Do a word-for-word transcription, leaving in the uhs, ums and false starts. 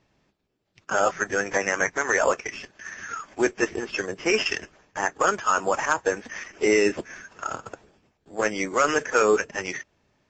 uh, for doing dynamic memory allocation. With this instrumentation, at runtime, what happens is uh, when you run the code and you